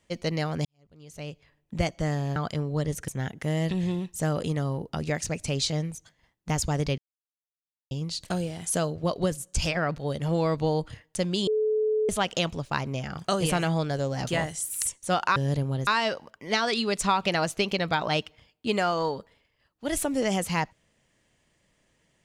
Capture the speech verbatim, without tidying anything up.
hit the nail on the head when you say that the and what is not good. Mm-hmm. So, you know, uh, your expectations, that's why the day changed. Oh, yeah. So what was terrible and horrible to me, it's like amplified now. Oh, it's yeah. on a whole nother level. Yes. So I, good and what is I now that you were talking, I was thinking about like, you know, what is something that has happened